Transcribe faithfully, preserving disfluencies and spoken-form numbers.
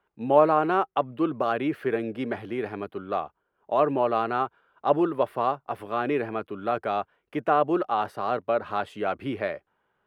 مولانا عبد الباری فرنگی محلیؒ اور مولانا ابو الوفا افغانیؒ کا کتاب الآثار پر حاشیہ بھی ہے۔